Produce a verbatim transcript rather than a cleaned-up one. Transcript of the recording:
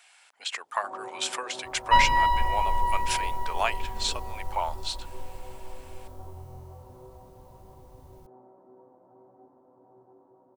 Mister Parker, whose first expression had been one of unfeigned delight, suddenly paused.